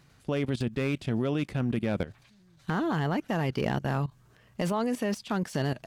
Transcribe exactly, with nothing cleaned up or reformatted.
flavors a day to really come together. Ah, I like that idea, though. As long as there's chunks in it,